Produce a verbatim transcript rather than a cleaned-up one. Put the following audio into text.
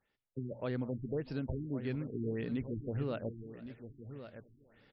Og jeg må vende tilbage til den pointe igen, Niklas, der hedder, at